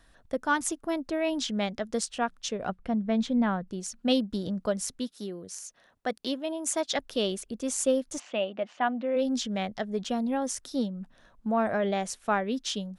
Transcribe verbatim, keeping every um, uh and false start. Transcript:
The consequent arrangement of the structure of conventionalities may be inconspicuous, but even in such a case it is safe to say that some derangement of the general scheme, more or less far-reaching,